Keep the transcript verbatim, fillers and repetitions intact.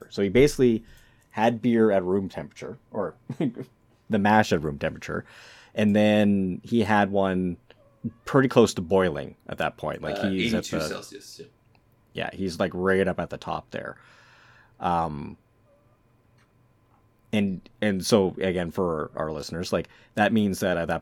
So he basically had beer at room temperature, or the mash at room temperature, and then he had one pretty close to boiling at that point. Like he's uh, eighty-two at the, Celsius. Yeah. yeah, he's like right up at the top there. Um, and and so again, for our listeners, like that means that at that